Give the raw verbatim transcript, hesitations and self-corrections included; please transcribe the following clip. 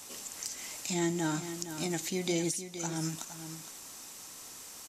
And uh, in a few days, um,